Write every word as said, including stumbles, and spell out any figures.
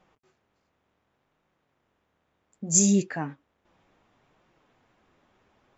дико